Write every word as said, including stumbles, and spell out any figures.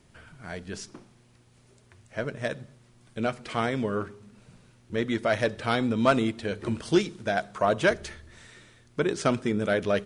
I just haven't had enough time, or maybe if I had time, the money to complete that project. But it's something that I'd like